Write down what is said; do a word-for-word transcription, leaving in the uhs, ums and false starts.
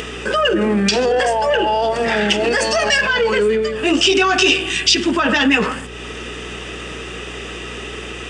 Destul! Destul! Destul, Mary, destul! Închide ochii și pupă-l pe al meu!